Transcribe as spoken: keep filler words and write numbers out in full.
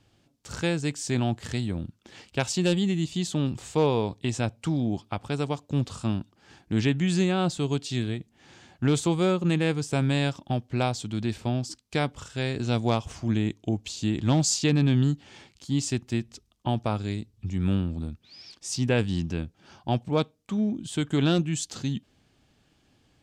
très excellent crayon. Car si David édifie son fort et sa tour après avoir contraint le Jébuséen à se retirer, le Sauveur n'élève sa mère en place de défense qu'après avoir foulé aux pieds l'ancien ennemi qui s'était emparé du monde. Si David emploie tout ce que l'industrie